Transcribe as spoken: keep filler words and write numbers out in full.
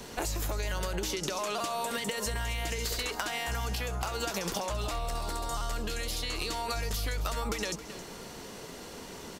I said fuck it, I'ma do shit dolo. I'm in desert, I ain't had this shit, I ain't had no trip. I was rockin' polo. I don't do this shit, you don't gotta trip. I'ma bring the